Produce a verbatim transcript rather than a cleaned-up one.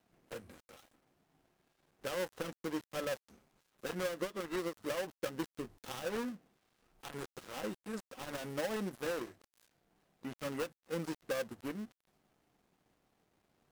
wenn du sagst. Darauf kannst du dich verlassen. Wenn du an Gott und Jesus glaubst, dann bist du Teil eines Reiches, einer neuen Welt, die schon jetzt unsichtbar beginnt